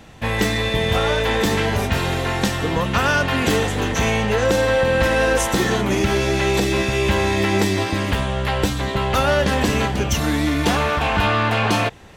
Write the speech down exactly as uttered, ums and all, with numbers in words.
The more obvious the genius to me. Underneath the tree.